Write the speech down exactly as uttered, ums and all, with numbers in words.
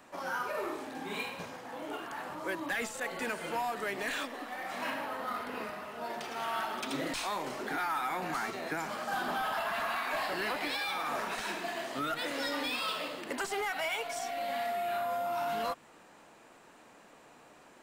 We're dissecting a frog right now. Oh god, oh my god. It doesn't have eggs?